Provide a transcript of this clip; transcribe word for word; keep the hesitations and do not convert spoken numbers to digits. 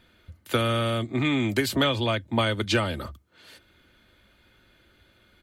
The, mm, this smells like my vagina.